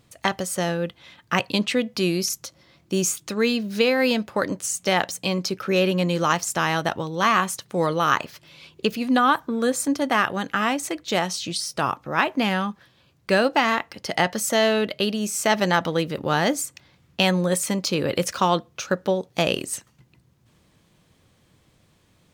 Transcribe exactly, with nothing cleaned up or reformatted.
episode, I introduced these three very important steps into creating a new lifestyle that will last for life. If you've not listened to that one, I suggest you stop right now, go back to episode eighty-seven, I believe it was, and listen to it. It's called Triple A's.